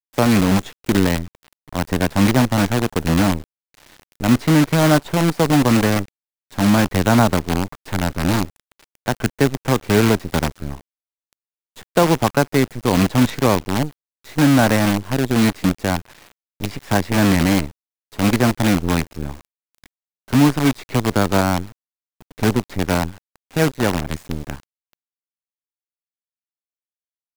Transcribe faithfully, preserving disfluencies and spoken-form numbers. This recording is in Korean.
밤이 너무 춥길래 어, 제가 전기장판을 사줬거든요. 남친은 태어나 처음 써본 건데 정말 대단하다고 극찬하더니 딱 그때부터 게을러지더라고요. 춥다고 바깥 데이트도 엄청 싫어하고 쉬는 날엔 하루 종일 진짜 이십사 시간 내내 전기장판에 누워있고요. 그 모습을 지켜보다가 결국 제가 헤어지자고 말했습니다.